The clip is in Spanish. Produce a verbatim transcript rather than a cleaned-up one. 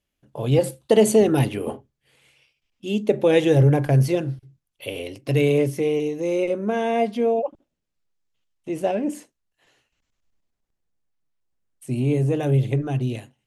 Hoy es trece de mayo y te puede ayudar una canción. El trece de mayo, ¿sí sabes? Sí, es de la Virgen María.